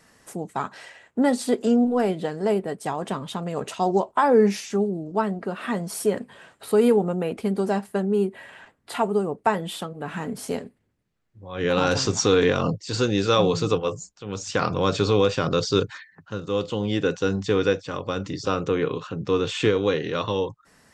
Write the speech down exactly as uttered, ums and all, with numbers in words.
复发，那是因为人类的脚掌上面有超过二十五万个汗腺，所以我们每天都在分泌差不多有半升的汗腺。哇，原来是夸张吧？这样。其实你知道我是怎嗯么这么想的吗？其实我想的是，很多中医的针灸在脚板底上都有很多的穴位，然后